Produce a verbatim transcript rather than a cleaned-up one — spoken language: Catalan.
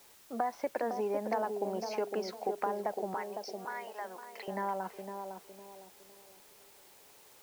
Va ser president de la Comissió Episcopal d'Ecumenisme i la Doctrina de la Fe.